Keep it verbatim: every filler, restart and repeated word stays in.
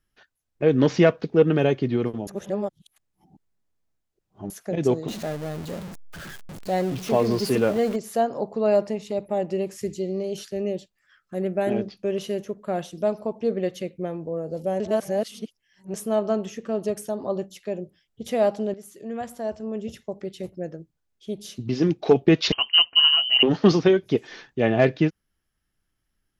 Evet, nasıl yaptıklarını merak ediyorum ama. Boşuna Evet, sıkıntılı okul işler bence. Yani çünkü fazlasıyla. disipline gitsen okul hayatın şey yapar, direkt siciline işlenir. Hani ben Evet. böyle şeye çok karşı. Ben kopya bile çekmem bu arada. Ben de sınavdan düşük alacaksam alır çıkarım. Hiç hayatımda, lise- üniversite hayatım boyunca hiç kopya çekmedim. Hiç. Bizim kopya çekmemiz da yok ki. Yani herkes